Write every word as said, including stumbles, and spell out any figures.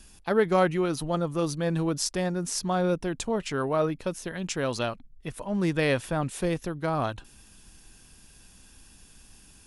I regard you as one of those men who would stand and smile at their torture while he cuts their entrails out, if only they have found faith or God.